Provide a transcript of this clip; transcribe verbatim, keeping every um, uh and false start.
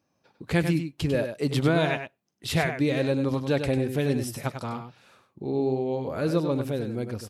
وكان في كذا إجماع شعبي على أن الرجال كان فعلا يستحقها، وعز الله أنه فعلا ما قصر.